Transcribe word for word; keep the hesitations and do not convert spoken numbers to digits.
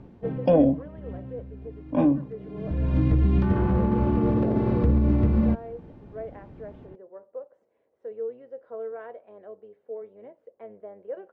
Mm. Mm. Right after I show you the workbooks. So you'll use a color rod and it'll be four units, and then the other